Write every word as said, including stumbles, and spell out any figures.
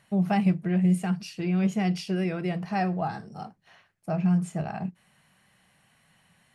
午饭也不是很想吃，因为现在吃的有点太晚了，早上起来。